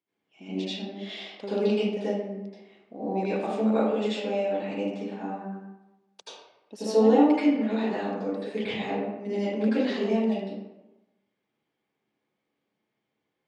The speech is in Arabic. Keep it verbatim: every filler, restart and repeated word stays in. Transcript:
يعني عشان طويل جدًا وبيوقّفوهم بقى كل شوية والحاجات دي ف بس والله ممكن لوحدها برضه فكرة حلوة، من ال ممكن نخلّيها من ال